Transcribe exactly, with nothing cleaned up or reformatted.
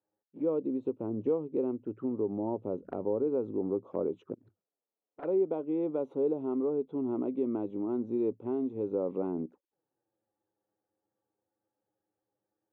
یا دویست و پنجاه گرم توتون رو معاف از عوارض از گمرک خارج کنید. برای بقیه وسایل همراهتون هم اگه مجموعاً زیر پنج هزار رند